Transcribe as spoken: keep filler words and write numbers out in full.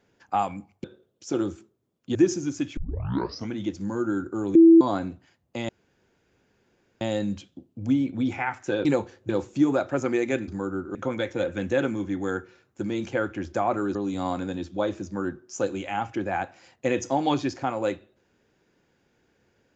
Um, sort of, yeah, this is a situation where somebody gets murdered early on, and and we we have to, you know, you know, feel that presence. I mean, again, murdered. Going back to that Vendetta movie where the main character's daughter is early on, and then his wife is murdered slightly after that, and it's almost just kind of like